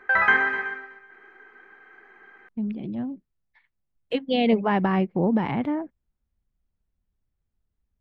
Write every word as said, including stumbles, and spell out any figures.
Em chả nhớ. Em nghe được vài bài của bả đó.